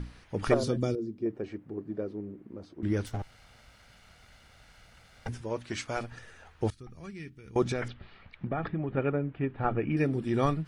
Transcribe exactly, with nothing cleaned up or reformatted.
خب خیلی سال بعد از اینکه تشریف بردید از اون مسئولیت و اتفاقات کشور افتاد، آقای حجت برخی معتقدند که تغییر مدیران